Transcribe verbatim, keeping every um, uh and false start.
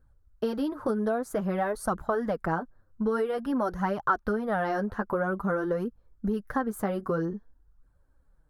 এদিন সুন্দৰ চেহেৰাৰ চফল ডেকা বৈৰাগী মধাই আতৈ নাৰায়ণ ঠাকুৰৰ ঘৰলৈ ভিক্ষা বিচাৰি গল।